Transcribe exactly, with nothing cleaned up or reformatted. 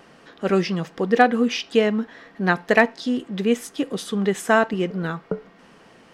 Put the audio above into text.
Rožnov pod Radhoštěm na trati dvě stě osmdesát jedna.